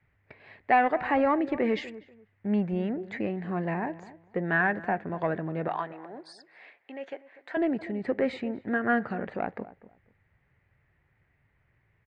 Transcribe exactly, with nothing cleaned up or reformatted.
در واقع پیامی که بهش میدیم توی این حالت به مرد طرف مقابلمون یا به آنیموس اینه که تو نمیتونی، تو بشین، من من کار رو تو باید بکنم.